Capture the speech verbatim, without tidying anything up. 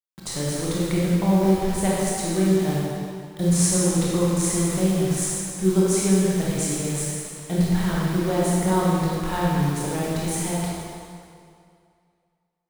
Turs would have given all they possessed to win her, and so would old Sylvanus, who looks younger than his years, and Pan, who wears a garland of pyramids around his head.